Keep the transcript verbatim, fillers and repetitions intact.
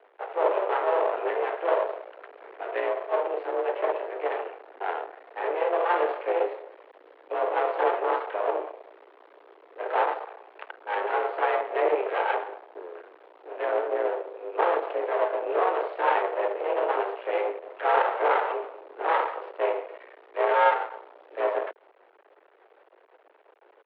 floating tunnel and many outdoors. But they are opening some of the churches again. Uh, and near the monasteries, both outside Moscow, the Goth, and outside Leningrad, the, the monasteries are of enormous size. There's in the monastery, guard ground, lost estate. There are, there's a